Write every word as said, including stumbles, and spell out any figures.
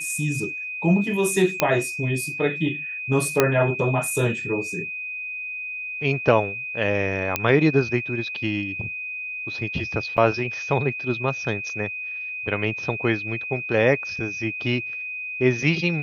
preciso. Como que você faz com isso para que não se torne algo tão maçante para você? Então, é, a maioria das leituras que os cientistas fazem são leituras maçantes, né? Geralmente são coisas muito complexas e que exigem